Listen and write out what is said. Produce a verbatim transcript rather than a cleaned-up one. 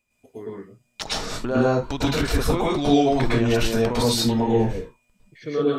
Бля, буду дрифтить такой глубокий, конечно, я просто не могу.